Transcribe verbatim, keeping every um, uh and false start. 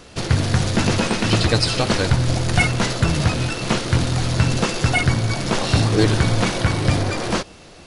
Die ganze Stadt rennen. Oh, öde.